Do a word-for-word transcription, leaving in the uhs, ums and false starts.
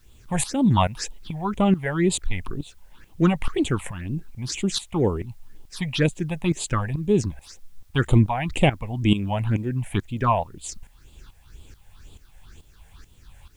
For some months, he worked on various papers when a printer friend, Mister Story, suggested that they start in business, their combined capital being one hundred fifty dollars.